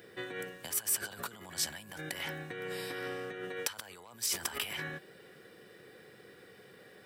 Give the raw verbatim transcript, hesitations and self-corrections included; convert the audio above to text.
優しさから来るものじゃないんだって。ただ弱虫なだけ。